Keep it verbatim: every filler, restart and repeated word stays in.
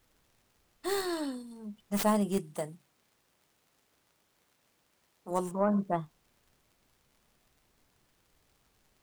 نفعني جدا. والله ده